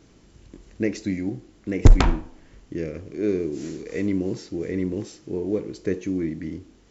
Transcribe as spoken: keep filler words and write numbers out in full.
next to you next to you ya uh animals were animals wha~ what statue will it be